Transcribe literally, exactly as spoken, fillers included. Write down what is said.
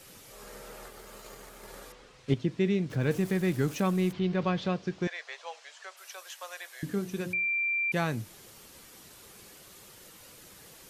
Ekiplerin Karatepe ve Gökçen mevkiinde başlattıkları beton büz köprü çalışmaları büyük ölçüde